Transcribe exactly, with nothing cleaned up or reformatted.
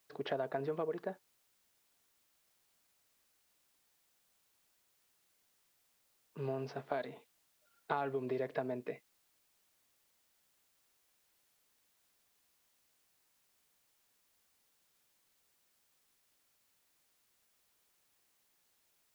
escuchada canción favorita. Moon Safari. Álbum directamente.